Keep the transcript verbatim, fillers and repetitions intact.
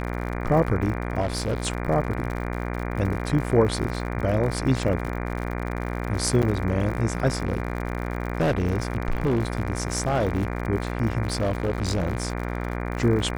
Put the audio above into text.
Property offsets property, and the two forces balance each other as soon as man is isolated, that is, opposed to the society which he himself represents. Jurisprudence